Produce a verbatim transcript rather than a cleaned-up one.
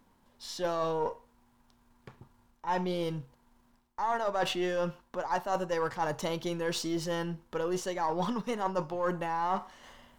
So, I mean, I don't know about you, but I thought that they were kind of tanking their season. But at least they got one win on the board now.